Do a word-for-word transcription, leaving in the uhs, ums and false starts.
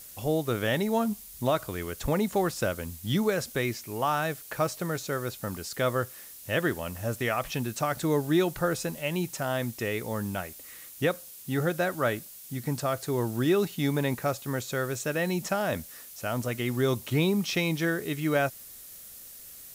hold of anyone? Luckily, with twenty-four seven U S based live customer service from Discover, everyone has the option to talk to a real person anytime, day or night. Yep, you heard that right. You can talk to a real human in customer service at any time. Sounds like a real game changer if you ask.